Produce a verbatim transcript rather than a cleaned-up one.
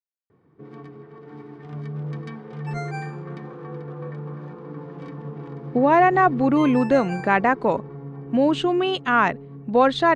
ᱳᱣᱟᱨᱟᱱᱟ ᱵᱩᱨᱩ ᱞᱩᱫᱟᱹᱢ ᱜᱟᱰᱟ ᱠᱚ ᱢᱳᱣᱥᱩᱢᱤ ᱟᱨ ᱵᱚᱨᱥᱟ